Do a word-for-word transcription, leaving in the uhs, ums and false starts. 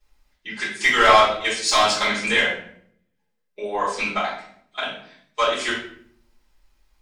you could figure out if the sound is coming from there or from the back. Right? But if you're